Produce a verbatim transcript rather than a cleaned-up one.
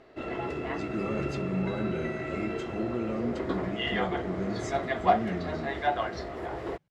Sie gehört zur Gemeinde Het Hogeland und liegt in der Provinz Groningen.